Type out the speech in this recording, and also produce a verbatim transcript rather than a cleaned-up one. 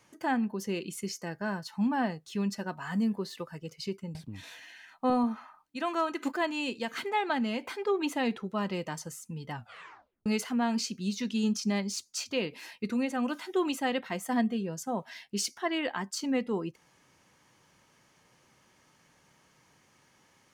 따뜻한 곳에 있으시다가 정말 기온차가 많은 곳으로 가게 되실 텐데 맞습니다. 어, 이런 가운데 북한이 약 한 달 만에 탄도미사일 도발에 나섰습니다. 동해 사망 십이 주기인 지난 십칠 일 동해상으로 탄도미사일을 발사한 데 이어서 십팔 일 아침에도